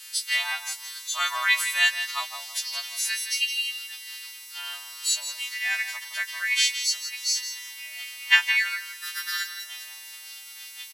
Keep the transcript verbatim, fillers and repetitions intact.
staff. So I've already fed Humble to level fifteen, um, so we'll need to add a couple decorations so he's happier.